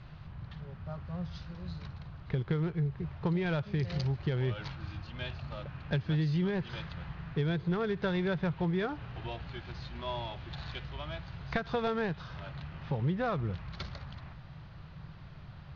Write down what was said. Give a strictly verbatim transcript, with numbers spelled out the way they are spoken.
Pas grand chose. Quelques... Combien elle a fait, ouais. Vous qui avez? Elle faisait dix mètres. Elle faisait dix mètres, dix mètres ouais. Et maintenant elle est arrivée à faire combien? Oh bah, on fait facilement on fait quatre-vingts mètres. quatre-vingts mètres ouais. Formidable.